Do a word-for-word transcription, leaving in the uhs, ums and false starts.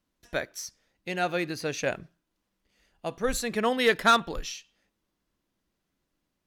aspects in Avodas Hashem. A person can only accomplish